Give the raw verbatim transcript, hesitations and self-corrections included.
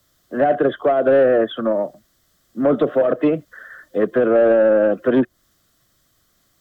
le altre squadre sono molto forti e per, per il